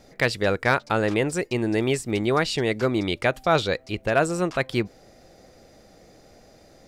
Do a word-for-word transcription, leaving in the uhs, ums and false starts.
jakaś wielka, ale między innymi zmieniła się jego mimika twarzy i teraz są taki